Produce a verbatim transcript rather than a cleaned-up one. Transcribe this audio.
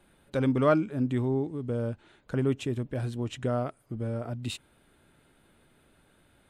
ተለም ብለዋል እንዲሁ በከሌሎች የኢትዮጵያ ህዝቦች ጋር በአዲስ